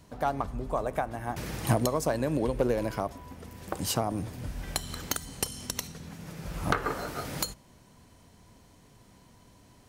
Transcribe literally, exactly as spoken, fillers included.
การหมักหมูก่อนแล้วกันนะฮะครับเราก็ใส่เนื้อหมูลงไปเลยนะครับอีกชาม